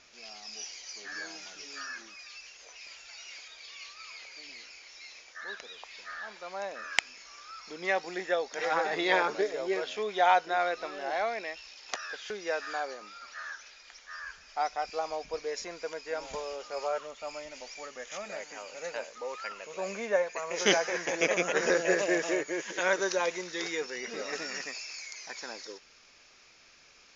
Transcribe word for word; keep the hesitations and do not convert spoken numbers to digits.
Andiamo, proviamo. बहुत हम તમે દુનિયા ભૂલી જાવ ખરેખર કશું યાદ ના આવે તમને આયા હોય ને કશું યાદ ના આવે એમ આ ખાટલામાં ઉપર બેસીને તમે જે આમ સવારનો સમય ને બપોરે બેઠા હોય ને ખરેખર બહુ ઠંડક તો ઊંઘી જાય પણ તો જાગીને જઈએ હવે તો જાગીને જઈએ ભાઈ અચાનક કહું